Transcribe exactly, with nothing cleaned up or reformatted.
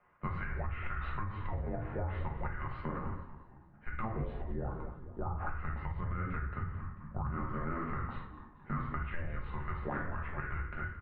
The sequence shifts but still more forcibly this time. He doubles the warp, warp prefixes and adjectives, or is an affix. It is the genius of his language made it tick.